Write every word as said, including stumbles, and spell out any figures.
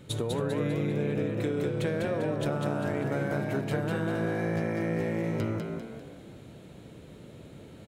Story that it could tell time after time.